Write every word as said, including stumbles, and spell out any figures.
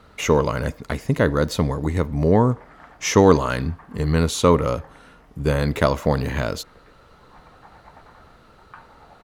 shoreline. I, th- I think I read somewhere we have more shoreline in Minnesota than California has.